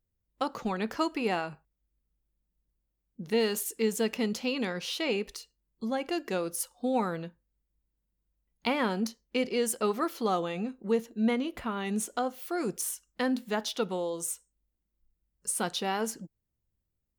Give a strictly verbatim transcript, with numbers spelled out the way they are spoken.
A cornucopia. This is a container shaped like a goat's horn. And it is overflowing with many kinds of fruits and vegetables, such as